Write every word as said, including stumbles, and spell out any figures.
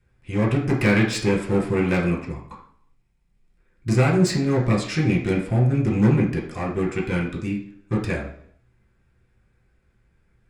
He ordered the carriage therefore for eleven o'clock, desiring Signor Pastrini to inform him the moment that Albert returned to the hotel.